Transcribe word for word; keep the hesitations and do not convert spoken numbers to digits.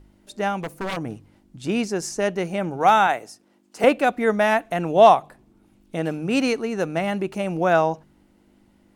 down before me. Jesus said to him, "Rise, take up your mat and walk." And immediately the man became well